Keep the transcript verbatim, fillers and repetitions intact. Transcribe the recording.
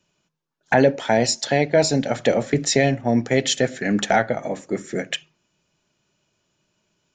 Alle Preisträger sind auf der offiziellen Homepage der Filmtage aufgeführt.